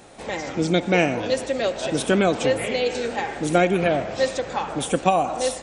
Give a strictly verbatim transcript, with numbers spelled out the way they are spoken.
Miz McMahon. Mister Milchik. Mister Milchik. Miz Naidoo Harris. Miz Naidoo Harris. Mister Potts. Mister Potts. Miz